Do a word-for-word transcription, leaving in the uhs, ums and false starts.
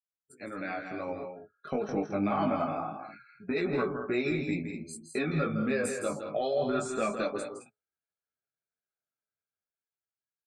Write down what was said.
international cultural phenomenon. They were babies in the midst of all this stuff that was